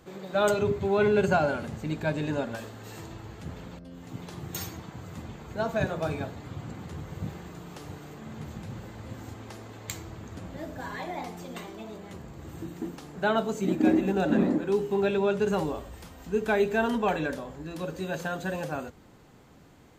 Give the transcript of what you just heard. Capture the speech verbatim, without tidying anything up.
ഇതാണ് ഒരു ഉപ്പ് പോലുള്ളൊരു സാധനമാണ് സിലിക്ക ജെല്ല് എന്ന് പറഞ്ഞാൽ. ഇതാ ഫാൻ ഓഫ് ആയിക്കാം. ഇതാണ് അപ്പോൾ സിലിക്ക ജെല്ല് എന്ന് പറഞ്ഞാൽ ഒരു ഉപ്പും കല്ല് പോലത്തെ ഒരു സംഭവം. ഇത് കഴിക്കാനൊന്നും പാടില്ല കേട്ടോ, ഇത് കുറച്ച് വിഷാംശം അടങ്ങിയ സാധനം.